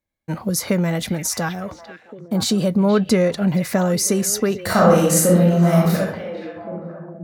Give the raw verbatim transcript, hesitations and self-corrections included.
was her management style, and she had more dirt on her fellow C-suite colleagues than any man for.